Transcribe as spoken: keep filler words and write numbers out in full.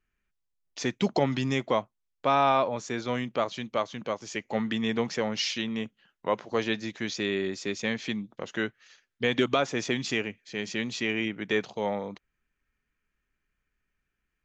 C'est tout combiné, quoi. Pas en saison une partie, une partie, une partie, c'est combiné, donc c'est enchaîné. Voilà pourquoi j'ai dit que c'est c'est c'est un film. Parce que, mais de base, c'est c'est une série. C'est c'est une série, peut-être.